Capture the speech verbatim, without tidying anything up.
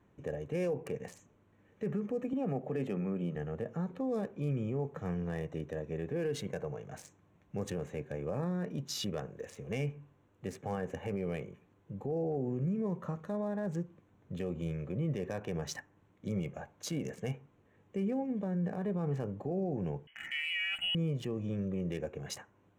いただいて OK です。で、文法的にはもうこれ以上無理なので、あとは意味を考えていただけるとよろしいかと思います。もちろん正解はいちばんですよね。Despite the heavy rain、豪雨にもかかわらず、ジョギングに出かけました。意味バッチリですね。で、よんばんであれば、皆さん、豪雨のにジョギングに出かけました。